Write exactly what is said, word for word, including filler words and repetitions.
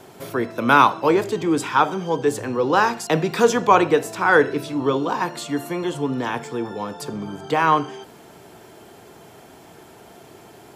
freak them out. All you have to do is have them hold this and relax, and because your body gets tired, if you relax, your fingers will naturally want to move down.